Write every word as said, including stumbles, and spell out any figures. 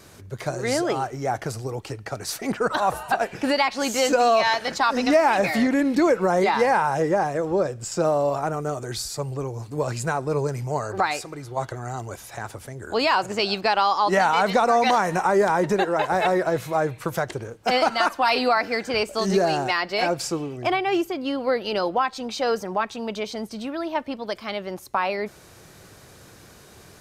Because, really? Uh, yeah, because a little kid cut his finger off. Because it actually did so, the, uh, the chopping of yeah, the finger. Yeah, if you didn't do it right, yeah. yeah, yeah, it would. So, I don't know, there's some little, well, he's not little anymore, but right. somebody's walking around with half a finger. Well, yeah, I was going to say, you've got all, all Yeah, I've got all mine. I, yeah, I did it right. I, I, I, I perfected it. And that's why you are here today still doing yeah, magic. Absolutely. And I know you said you were, you know, watching shows and watching magicians. Did you really have people that kind of inspired